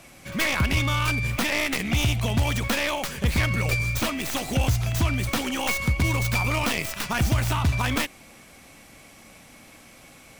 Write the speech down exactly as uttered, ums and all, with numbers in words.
Me animan, creen en mí como yo creo. Ejemplo, son mis ojos, son mis puños, puros cabrones. Hay fuerza, hay mente.